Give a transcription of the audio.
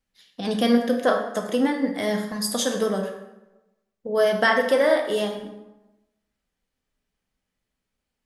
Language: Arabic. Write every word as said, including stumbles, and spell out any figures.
يعني كان مكتوب ت- تقريبا آه، خمستاشر دولار. وبعد كده يعني